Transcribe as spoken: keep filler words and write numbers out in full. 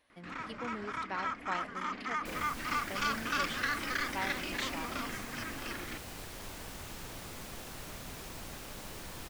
and people moved about quietly and carefully, bending the bushes, silently in the shadows.